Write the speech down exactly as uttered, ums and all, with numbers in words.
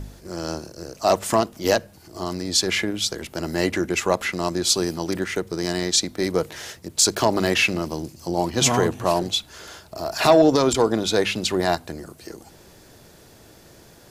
uh, out front yet on these issues. There's been a major disruption, obviously, in the leadership of the N double A C P, but it's a culmination of a, a long history long of history. problems. Uh, how will those organizations react, in your view?